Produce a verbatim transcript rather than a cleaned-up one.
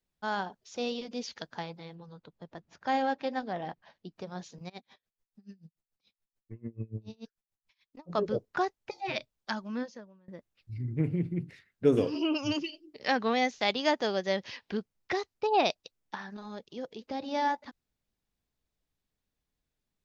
は、声優でしか買えないものとか、やっぱ使い分けながら行ってますね。うん。うん。えーなんか物価って、あ、ごめんなさい、ごめんなさい。どうぞ。あ、ごめんなさい、ありがとうございます。物価って、あの、よ、イタリア